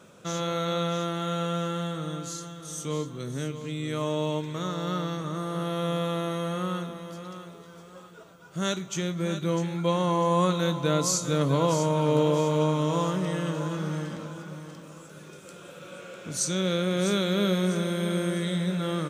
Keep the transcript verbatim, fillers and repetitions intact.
صبح قیامت هر که به دنبال دسته های حسین